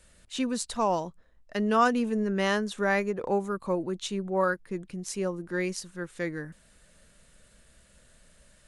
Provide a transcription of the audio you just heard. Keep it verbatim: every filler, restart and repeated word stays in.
She was tall, and not even the man's ragged overcoat which she wore could conceal the grace of her figure.